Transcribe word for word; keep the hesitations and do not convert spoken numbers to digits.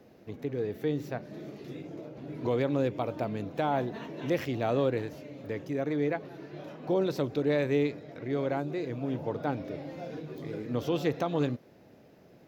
Ministerio de Defensa, Gobierno departamental, legisladores de aquí de Rivera, con las autoridades de Río Grande es muy importante. Eh, nosotros estamos del